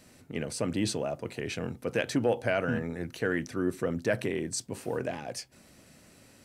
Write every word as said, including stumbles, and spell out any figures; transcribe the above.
you know, some diesel application. But that two-bolt pattern mm. had carried through from decades before that.